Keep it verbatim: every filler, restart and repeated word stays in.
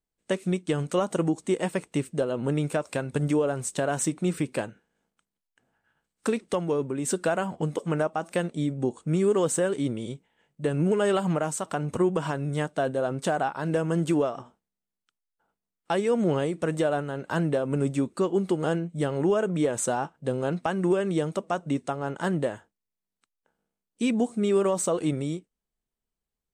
Teknik yang telah terbukti efektif dalam meningkatkan penjualan secara signifikan. Klik tombol beli sekarang untuk mendapatkan e-book Neurosell ini dan mulailah merasakan perubahan nyata dalam cara Anda menjual. Ayo mulai perjalanan Anda menuju keuntungan yang luar biasa dengan panduan yang tepat di tangan Anda. E-book Neurosell ini